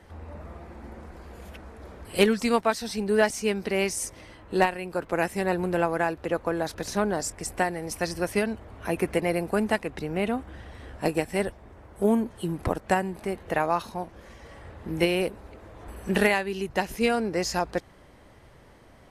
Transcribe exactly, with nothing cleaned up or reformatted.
El último paso sin duda siempre es la reincorporación al mundo laboral, pero con las personas que están en esta situación hay que tener en cuenta que primero hay que hacer un importante trabajo de rehabilitación de esa persona.